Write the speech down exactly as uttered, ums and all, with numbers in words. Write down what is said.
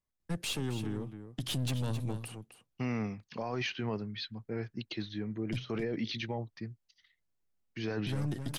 Hep şey oluyor. İkinci Mahmut. Hmm. Aa hiç duymadım bir isim bak. Evet ilk kez duyuyorum böyle bir soruya. İkinci Mahmut diyeyim. Güzel bir şey. Yani